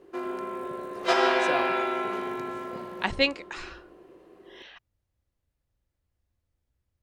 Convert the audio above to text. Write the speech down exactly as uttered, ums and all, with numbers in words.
So, I think...